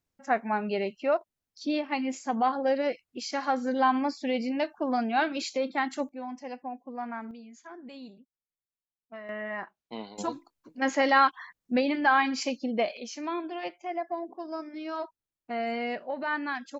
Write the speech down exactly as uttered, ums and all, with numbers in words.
takmam gerekiyor. Ki hani sabahları işe hazırlanma sürecinde kullanıyorum. İşteyken çok yoğun telefon kullanan bir insan değilim. Ee, Hı hı. Çok mesela benim de aynı şekilde eşim Android telefon kullanıyor. Ee, o benden çok